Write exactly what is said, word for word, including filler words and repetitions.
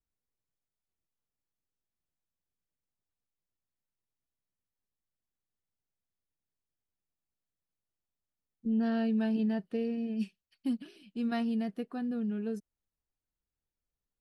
No, imagínate, imagínate cuando uno los